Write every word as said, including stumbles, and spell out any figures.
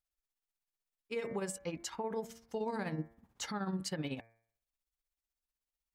It was a total foreign term to me.